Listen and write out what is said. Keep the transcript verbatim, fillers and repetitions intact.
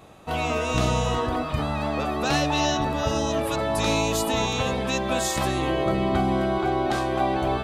Wij willen verdienst in dit bestaan.